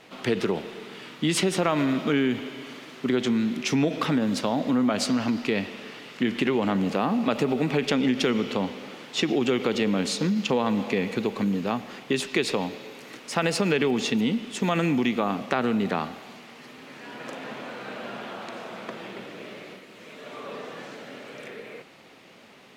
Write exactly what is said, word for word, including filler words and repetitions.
베드로, 이 세 사람을 우리가 좀 주목하면서 오늘 말씀을 함께 읽기를 원합니다. 마태복음 팔 장 일 절부터 십오 절까지의 말씀 저와 함께 교독합니다. 예수께서 산에서 내려오시니 수많은 무리가 따르니라.